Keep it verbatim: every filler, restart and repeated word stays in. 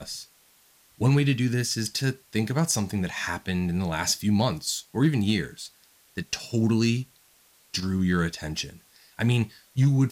us. One way to do this is to think about something that happened in the last few months or even years that totally drew your attention. I mean, you would